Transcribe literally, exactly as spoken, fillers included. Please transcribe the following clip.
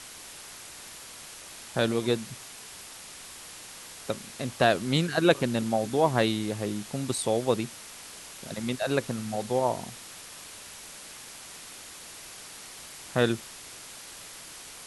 حلو جدا. طب انت مين قالك ان الموضوع هي... هيكون بالصعوبة دي؟ يعني مين قالك ان الموضوع؟ حلو.